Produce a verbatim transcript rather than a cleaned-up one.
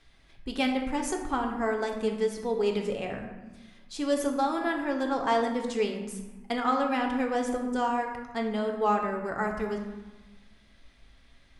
began to press upon her like the invisible weight of air. She was alone on her little island of dreams, and all around her was the dark, unknown water where Arthur was.